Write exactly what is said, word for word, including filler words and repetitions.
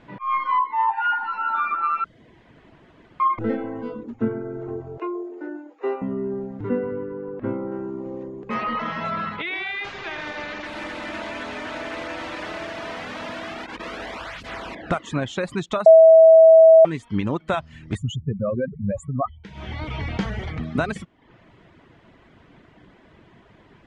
Tačno je šesnaest časova osamnaest minuta, vi slušate Beograd dvesta dva. Danas